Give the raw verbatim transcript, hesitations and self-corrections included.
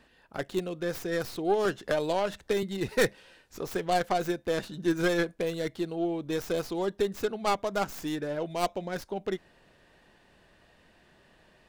Aqui no D C S Word, é lógico que tem de... se você vai fazer teste de desempenho aqui no D C S Word, tem de ser no mapa da Síria. É o mapa mais complicado.